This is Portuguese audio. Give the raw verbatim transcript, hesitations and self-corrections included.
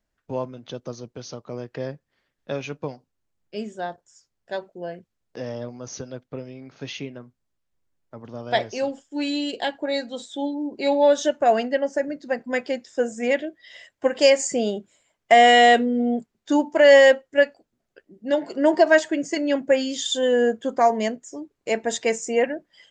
Provavelmente já estás a pensar qual é que é. É o Japão. Exato, calculei. É uma cena que para mim fascina-me. A verdade é Bem, essa. eu fui à Coreia do Sul, eu ao Japão, ainda não sei muito bem como é que é de fazer, porque é assim, hum, tu para, para nun- nunca vais conhecer nenhum país eh, totalmente, é para esquecer.